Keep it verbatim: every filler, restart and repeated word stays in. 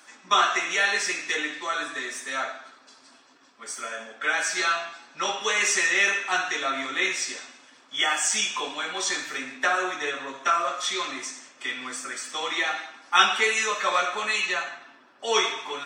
materiales e intelectuales de este acto. Nuestra democracia no puede ceder ante la violencia, y así como hemos enfrentado y derrotado acciones que en nuestra historia han querido acabar con ella, hoy con